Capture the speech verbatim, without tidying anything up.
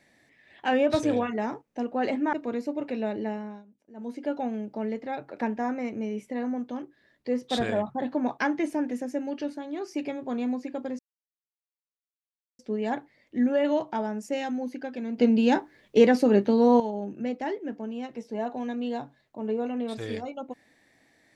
A mí me pasa Sí, igual, ¿ah? Tal cual. Es más, por eso, porque la la la música con con letra c cantada me me distrae un montón. Entonces, para sí, trabajar es como antes antes, hace muchos años, sí que me ponía música para estudiar. Luego avancé a música que no entendía, era sobre todo metal, me ponía que estudiaba con una amiga cuando iba a la sí. universidad y no